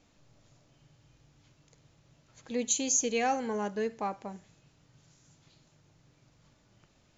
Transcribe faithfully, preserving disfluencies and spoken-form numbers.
включи сериал молодой папа